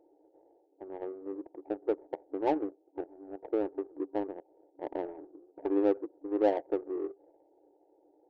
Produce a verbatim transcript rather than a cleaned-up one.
on aura une logique plus complexe forcément, mais pour vous montrer un peu ce que c'est un, un, un problématique similaire à celle de,